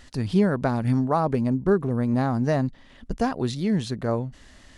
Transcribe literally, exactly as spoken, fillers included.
to hear about him robbing and burglaring now and then, but that was years ago.